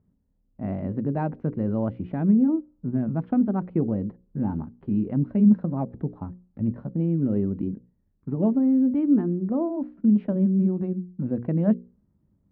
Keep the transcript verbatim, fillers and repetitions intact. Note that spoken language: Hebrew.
זה גדל קצת לאזור השישה מיליון, ועכשיו זה רק יורד. למה? כי הם חיים בחברה פתוחה, הם מתחתנים לא יהודים, ורוב הילדים הם לא נשארים יהודים, וכנראה